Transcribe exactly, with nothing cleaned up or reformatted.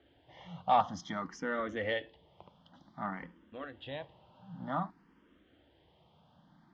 Office jokes, they're always a hit. All right. Morning, champ. No?